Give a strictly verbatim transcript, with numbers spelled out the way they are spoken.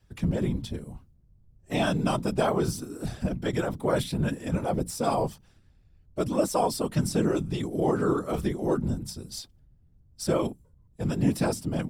committing to. And not that that was a big enough question in and of itself, but let's also consider the order of the ordinances. So in the New Testament,